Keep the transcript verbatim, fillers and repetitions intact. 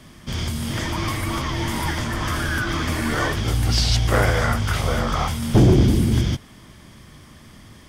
None of despair, Clara.